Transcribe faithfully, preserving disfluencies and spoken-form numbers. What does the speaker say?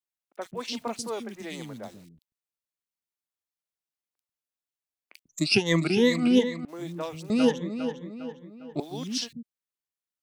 Так очень простое определение мы дали. В течение времени мы должны улучшить